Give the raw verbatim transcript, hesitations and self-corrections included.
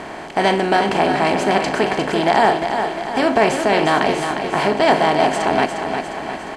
And then the mum came home, so they had to quickly clean it up. They were both so nice. I hope they are there next time.